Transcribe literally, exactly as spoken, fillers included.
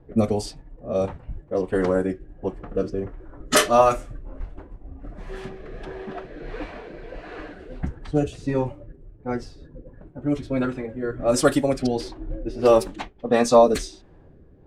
with Knuckles. Uh, got a little carried away. They look devastating. Uh, Switch, seal, guys. I pretty much explained everything in here. Uh, this is where I keep all my tools. This is a, a bandsaw that's